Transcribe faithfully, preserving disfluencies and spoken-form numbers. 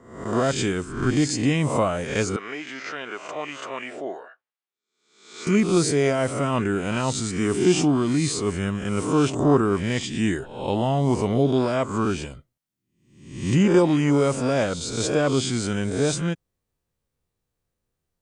Rashif predicts GameFi as a major trend of twenty twenty-four. Sleepless A I founder announces the official release of him in the first quarter of next year, along with a mobile app version. D W F Labs establishes an investment